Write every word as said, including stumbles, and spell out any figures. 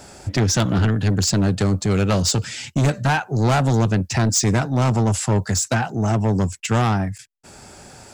do something one hundred ten percent, I don't do it at all. So you get that level of intensity, that level of focus, that level of drive.